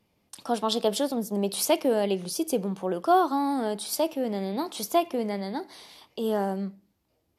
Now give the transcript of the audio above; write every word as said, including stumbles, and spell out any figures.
quand je mangeais quelque chose, on me disait « mais tu sais que les glucides, c'est bon pour le corps, hein, tu sais que nanana, tu sais que nanana ». Et, euh,